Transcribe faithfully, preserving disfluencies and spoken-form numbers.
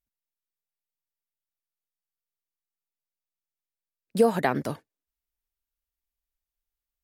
Johdanto.